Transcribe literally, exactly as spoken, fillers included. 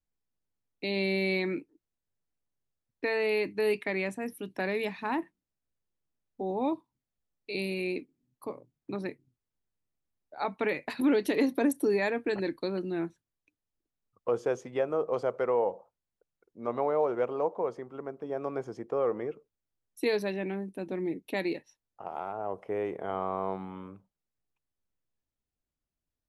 Eh, ¿te de- dedicarías a disfrutar de viajar o, eh, co- no sé, apre- aprovecharías para estudiar, aprender cosas nuevas? O sea, si ya no, o sea, pero no me voy a volver loco, simplemente ya no necesito dormir. Sí, o sea, ya no necesitas dormir. ¿Qué harías? Ah, ok. am,